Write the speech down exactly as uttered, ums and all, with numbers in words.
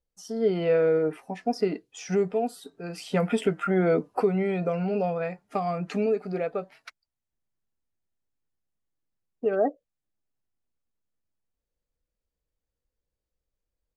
Si et heu, franchement, c'est je pense, heu, ce qui est en plus le plus, heu, connu dans le monde en vrai. Enfin, tout le monde écoute de la pop. C'est vrai?